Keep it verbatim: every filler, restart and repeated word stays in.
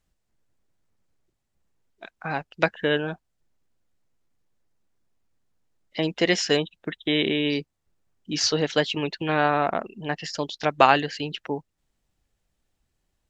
Ah, que bacana. É interessante porque isso reflete muito na, na questão do trabalho, assim, tipo,